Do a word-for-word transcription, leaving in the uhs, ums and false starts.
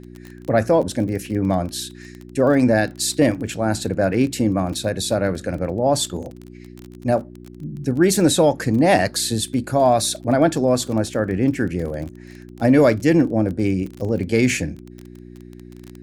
what I thought was going to be a few months. During that stint, which lasted about eighteen months, I decided I was going to go to law school. Now, the reason this all connects is because when I went to law school and I started interviewing, I knew I didn't want to be a litigation